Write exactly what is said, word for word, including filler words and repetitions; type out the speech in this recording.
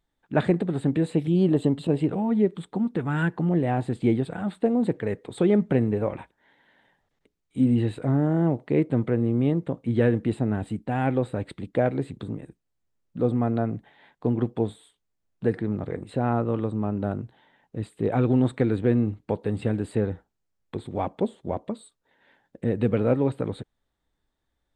La gente pues los empieza a seguir, les empieza a decir, oye, pues ¿cómo te va? ¿Cómo le haces? Y ellos, ah, pues tengo un secreto, soy emprendedora. Y dices, ah, ok, tu emprendimiento. Y ya empiezan a citarlos, a explicarles y pues me- los mandan con grupos del crimen organizado, los mandan, este, algunos que les ven potencial de ser, pues guapos, guapas. Eh, de verdad, luego hasta los